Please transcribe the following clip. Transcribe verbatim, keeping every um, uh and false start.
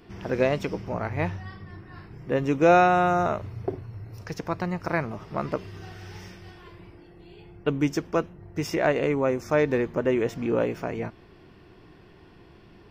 Harganya cukup murah ya. Dan juga kecepatannya keren loh, mantap. Lebih cepat P C I E Wi-Fi daripada U S B Wi-Fi ya.